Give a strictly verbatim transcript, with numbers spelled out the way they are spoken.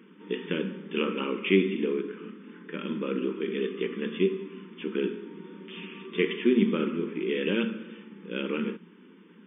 ئێستا دڵناوچەیەکی لەوەی کە ئەم بارودۆخی ئێرە تێک نەچێت چونکە تێکچوونی بارودۆخی ئێرە ڕەنگە